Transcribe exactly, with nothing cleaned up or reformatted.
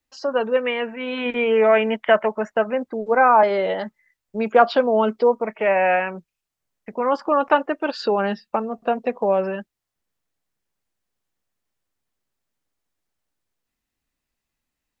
Adesso da due mesi ho iniziato questa avventura e mi piace molto perché si conoscono tante persone, si fanno tante cose.